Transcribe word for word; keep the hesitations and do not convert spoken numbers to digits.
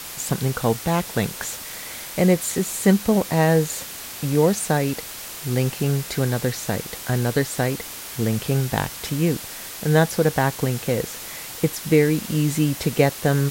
something called backlinks. And it's as simple as your site linking to another site, another site linking back to you. And that's what a backlink is. It's very easy to get them